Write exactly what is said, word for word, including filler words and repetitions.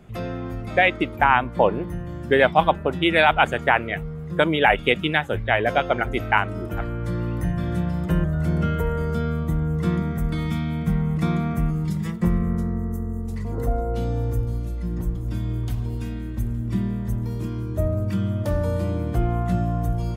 ได้ติดตามผลโดยเฉพาะกับคนที่ได้รับอัศจรรย์เนี่ยก็มีหลายเคสที่น่าสนใจแล้วก็กำลังติดตามอยู่ครับ